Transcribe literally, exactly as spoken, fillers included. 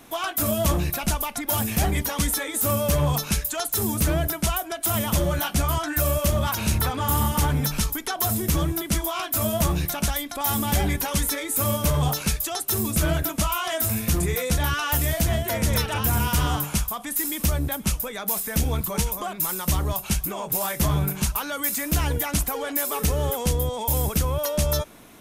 What do? Chat a batty boy, anytime we say so. Just to serve the vibe, not try a whole lot down low. Come on, we can bust we gun if you want to. Chat a informer, anytime we say so. Just to serve the vibe. Da da da da da da. Have you seen me friend them? Where you bust them one gun? But man a borrow, no boy gun. All original gangster we never go.